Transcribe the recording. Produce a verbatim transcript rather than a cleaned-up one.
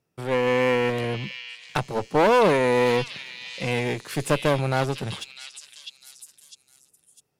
ואפרופו קפיצת האמונה הזאת, אני חושב